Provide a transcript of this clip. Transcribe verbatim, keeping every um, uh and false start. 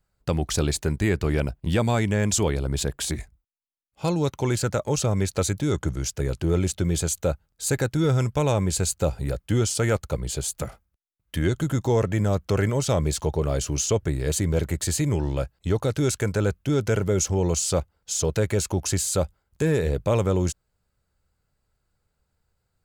luottamuksellisten tietojen ja maineen suojelemiseksi. Haluatko lisätä osaamistasi työkyvystä ja työllistymisestä sekä työhön palaamisesta ja työssä jatkamisesta? Työkykykoordinaattorin osaamiskokonaisuus sopii esimerkiksi sinulle, joka työskentelet työterveyshuollossa, sote-keskuksissa, T E-palveluissa